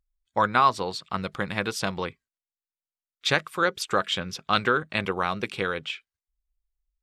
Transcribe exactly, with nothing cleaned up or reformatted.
or nozzles on the printhead assembly. Check for obstructions under and around the carriage.